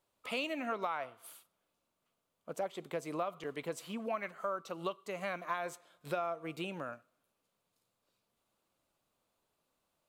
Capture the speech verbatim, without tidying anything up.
pain in her life. Well, it's actually because he loved her, because he wanted her to look to him as the Redeemer.